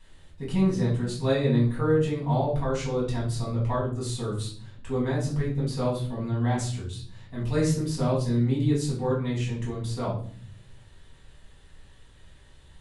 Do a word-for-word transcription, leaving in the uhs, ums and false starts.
The king's interest lay in encouraging all partial attempts on the part of the serfs to emancipate themselves from their masters, and place themselves in immediate subordination to himself.